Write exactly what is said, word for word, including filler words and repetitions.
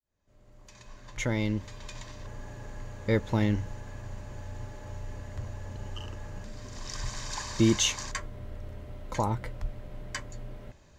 Train. Airplane. Beach. Clock.